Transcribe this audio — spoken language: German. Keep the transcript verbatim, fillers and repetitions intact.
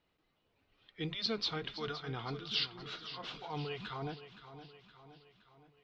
In dieser Zeit wurde eine Handelsschule für Afroamerikaner